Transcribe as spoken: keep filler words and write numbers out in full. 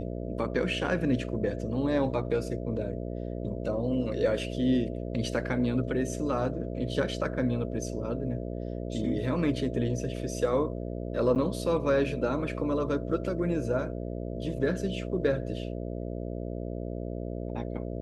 um papel-chave na descoberta, não é um papel secundário. Então, eu acho que a gente está caminhando para esse lado, a gente já está caminhando para esse lado, né? E realmente a inteligência artificial, ela não só vai ajudar, mas como ela vai protagonizar diversas descobertas.